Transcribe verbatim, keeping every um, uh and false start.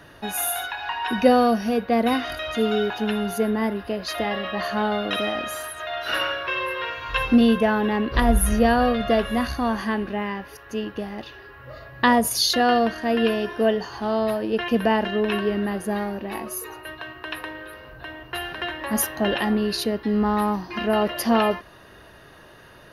گاه درختی روز مرگش در بهار است. میدانم از یادت نخواهم رفت دیگر، از شاخه گل‌های که بر روی مزار است. از قلعمی شد ماه را تاب